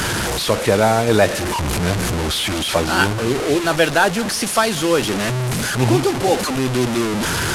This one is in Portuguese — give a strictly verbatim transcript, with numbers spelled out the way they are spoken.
só que era elétrico, né? Os tios faziam. Ah, o, o, na verdade, o que se faz hoje, né? Uhum. Conta um pouco do... do, do...